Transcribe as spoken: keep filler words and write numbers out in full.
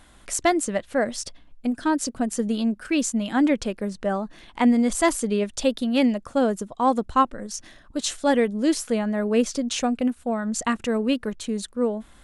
expensive at first, in consequence of the increase in the undertaker's bill and the necessity of taking in the clothes of all the paupers, which fluttered loosely on their wasted, shrunken forms after a week or two's gruel.